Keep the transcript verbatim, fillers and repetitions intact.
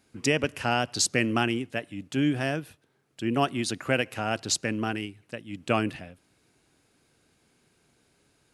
debit card to spend money that you do have. Do not use a credit card to spend money that you don't have.